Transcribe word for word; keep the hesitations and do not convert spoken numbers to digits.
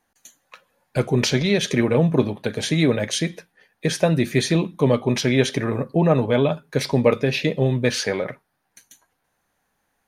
Aconseguir escriure un producte que sigui un èxit és tan difícil com aconseguir escriure una novel·la que es converteixi en un best-seller.